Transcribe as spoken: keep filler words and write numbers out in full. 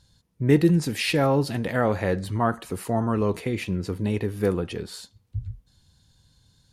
Middens of shells and arrowheads marked the former locations of native villages.